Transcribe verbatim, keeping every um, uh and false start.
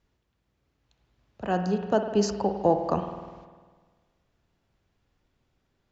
продлить подписку окко